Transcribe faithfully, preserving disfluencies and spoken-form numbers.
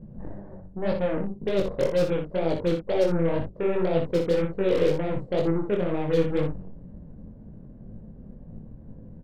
Macron d'autres résultats à Pétale que la sécurité et l'instabilité dans la région.